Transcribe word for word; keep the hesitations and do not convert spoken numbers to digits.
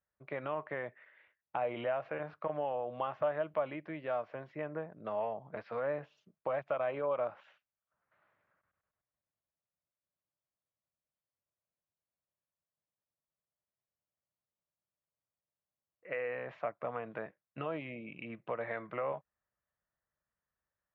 Que no, que ahí le haces como un masaje al palito y ya se enciende. No, eso es, puede estar ahí horas. Exactamente. No, y, y por ejemplo,